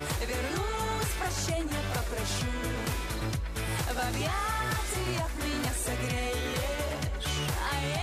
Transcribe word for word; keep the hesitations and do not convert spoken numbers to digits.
вернусь, прощение попрошу, в объятиях меня согреешь.